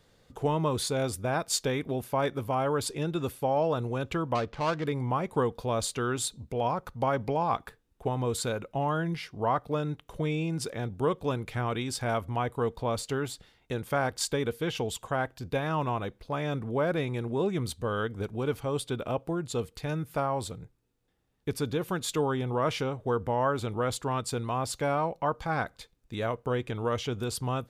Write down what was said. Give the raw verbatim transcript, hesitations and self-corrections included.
Cuomo says that state will fight the virus into the fall and winter by targeting microclusters block by block. Cuomo said Orange, Rockland, Queens, and Brooklyn counties have microclusters. In fact, state officials cracked down on a planned wedding in Williamsburg that would have hosted upwards of ten thousand. It's a different story in Russia, where bars and restaurants in Moscow are packed. The outbreak in Russia this month